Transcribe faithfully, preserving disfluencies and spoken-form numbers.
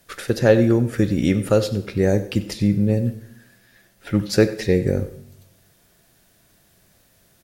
Luftverteidigung für die ebenfalls nuklear getriebenen Flugzeugträger.